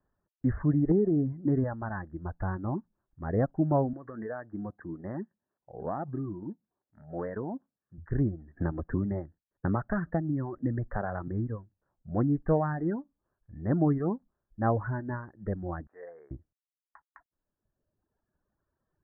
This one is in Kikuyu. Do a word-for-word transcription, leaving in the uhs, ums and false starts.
Iburi rĩrĩ nĩ rĩa marangi matano, marĩa kuma ũmotho nĩ rangi mũtune, wa blue, mwerũ, green na mũtune. Na makahakanio nĩ mĩkarara mĩirũ. Mũnyito warĩo nĩ mũirũ na ũhana ndemwa njeri.